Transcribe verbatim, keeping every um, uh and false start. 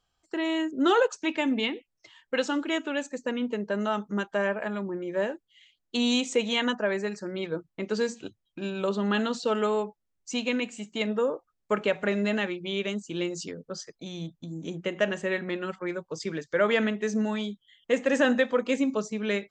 Tres, no lo explican bien, pero son criaturas que están intentando a- matar a la humanidad y se guían a través del sonido. Entonces, l- los humanos solo siguen existiendo porque aprenden a vivir en silencio, o sea, y, y intentan hacer el menos ruido posible. Pero obviamente es muy estresante porque es imposible